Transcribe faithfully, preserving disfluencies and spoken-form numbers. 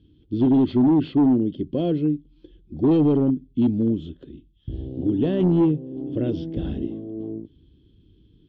заглушены шумом экипажей, говором и музыкой. Гуляние в разгаре.